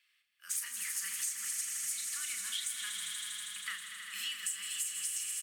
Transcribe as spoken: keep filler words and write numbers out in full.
самих зависимостей на территории нашей страны. Итак, виды зависимости